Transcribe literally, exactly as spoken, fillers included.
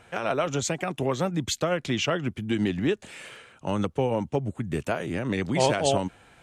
À l'âge de cinquante-trois ans, dépisteur avec les Sharks depuis deux mille huit, on n'a pas, pas beaucoup de détails, hein, mais oui, on, ça... On...